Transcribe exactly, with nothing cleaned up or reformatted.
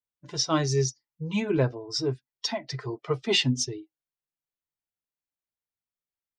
emphasizes new levels of tactical proficiency.